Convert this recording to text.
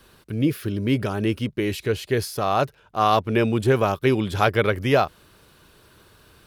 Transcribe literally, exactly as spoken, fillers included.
اپنی فلمی گانے کی پیشکش کے ساتھ آپ نے مجھے واقعی الجھا کر رکھ دیا۔